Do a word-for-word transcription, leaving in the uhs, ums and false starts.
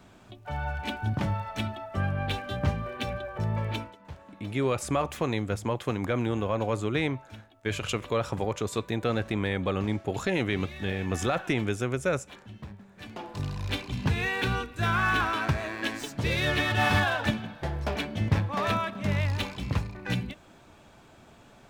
הגיעו הסמארטפונים, והסמארטפונים גם נהיו נורא נורא זולים, ויש עכשיו את כל החברות שעושות אינטרנט עם בלונים פורחים, ועם מזלטים וזה וזה, אז...